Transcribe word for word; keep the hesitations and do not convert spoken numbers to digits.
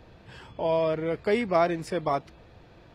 और कई बार इनसे बात